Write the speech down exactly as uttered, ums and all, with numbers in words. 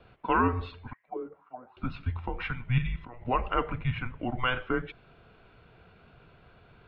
Currents required for a specific function vary from one application or manufacturer